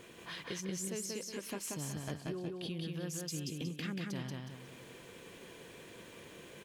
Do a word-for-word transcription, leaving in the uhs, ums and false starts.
is an associate professor at York University in Canada.